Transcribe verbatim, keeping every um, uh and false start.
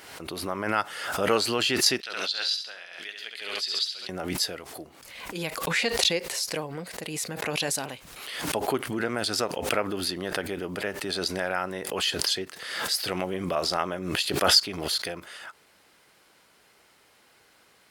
To znamená rozložit si ten řez té větve, kterou si ostatně na více roků. Jak ošetřit strom, který jsme prořezali? Pokud budeme řezat opravdu v zimě, tak je dobré ty řezné rány ošetřit stromovým balzámem, štěpařským voskem